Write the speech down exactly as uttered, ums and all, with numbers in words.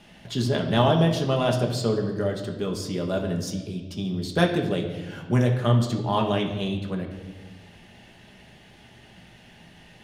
which is them. Now, I mentioned in my last episode in regards to Bill C eleven and C eighteen, respectively, when it comes to online hate, when it